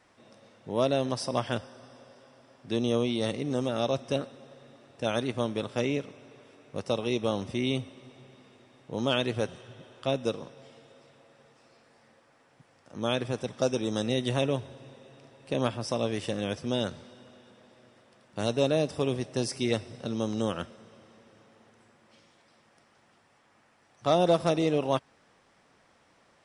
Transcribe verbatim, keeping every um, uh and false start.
ولا مصلحة دنيوية، إنما أردت تعريفهم بالخير وترغيبهم فيه ومعرفة قدر معرفة القدر لمن يجهله كما حصل في شأن عثمان، فهذا لا يدخل في التزكية الممنوعة. قال خليل الرحمن